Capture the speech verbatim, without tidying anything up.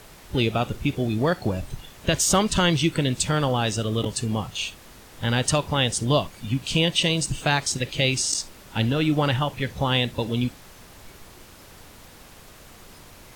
about the people we work with that sometimes you can internalize it a little too much. And I tell clients, look, you can't change the facts of the case. I know you want to help your client, but when you